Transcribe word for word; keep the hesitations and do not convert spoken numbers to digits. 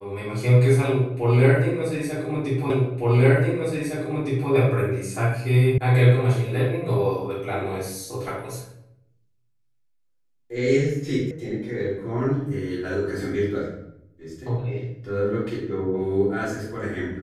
Me imagino que es algo tipo learning, no se dice como tipo de, tipo learning, no se dice como tipo de aprendizaje, ¿a que ver con machine learning o de plano es otra cosa? Es, sí, tiene que ver con eh, la educación virtual, ¿viste? Ok. Todo lo que tú haces, por ejemplo.